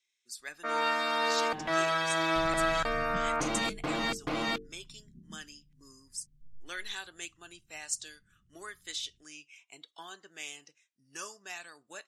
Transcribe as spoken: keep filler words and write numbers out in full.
whose revenue shift gears and spend five to ten hours a week making money moves. Learn how to make money faster, more efficiently, and on demand, no matter what